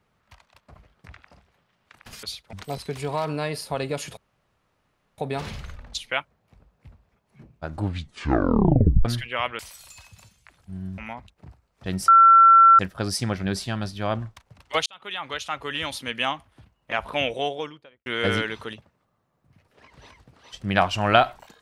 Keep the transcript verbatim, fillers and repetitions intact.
Masque durable, nice. Oh les gars, je suis trop, trop bien. Super. Bah go vite. Masque durable. Hmm. Pour moi. J'ai une elle fraise aussi, moi j'en ai aussi un masque durable. Go acheter un colis, hein. Go acheter un colis, on se met bien. Et après on re-reloot avec le, le colis. J'ai mis l'argent là.